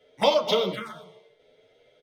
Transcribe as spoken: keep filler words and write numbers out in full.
Morton.